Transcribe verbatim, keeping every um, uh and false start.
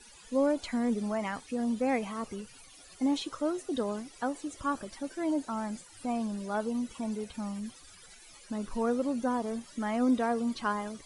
Laura turned and went out feeling very happy, and as she closed the door, Elsie's papa took her in his arms, saying in loving, tender tones, "My poor little daughter, my own darling child,